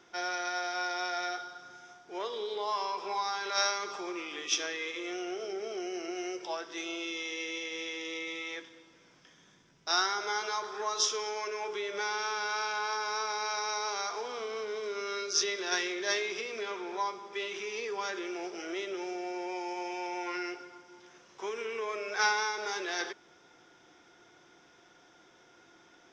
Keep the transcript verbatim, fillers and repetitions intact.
والله على كل شيء قدير. آمن الرسول بما أنزل إليه من ربه والمؤمنون كل آمن